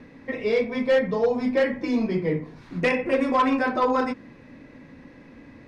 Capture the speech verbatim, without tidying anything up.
एक विकेट, दो विकेट, तीन विकेट, डेथ पे भी बॉलिंग करता हुआ